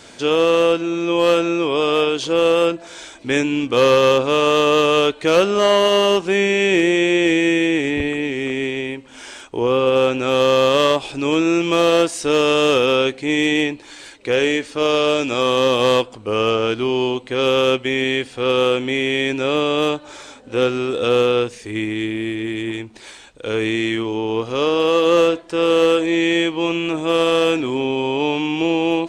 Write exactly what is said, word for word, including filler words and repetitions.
جل والوجل من بهاك العظيم، ونحن المساكين كيف نقبلك بفمنا ذا الأثيم. أيها التائب هلم